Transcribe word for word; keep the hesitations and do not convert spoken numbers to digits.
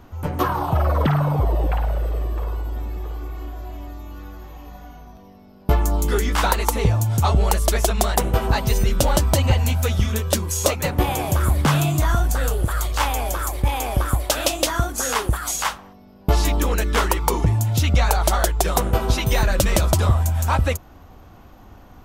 Girl, you fine as hell. I wanna spend some money. I just need one thing I need for you to do. Take that ass in your jeans. Ass, ass in your jeans. She doing a dirty booty. She got her hair done. She got her nails done. I think